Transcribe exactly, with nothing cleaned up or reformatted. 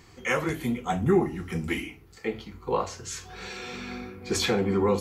everything I knew you can be. Thank you, Colossus. Just trying to be the world's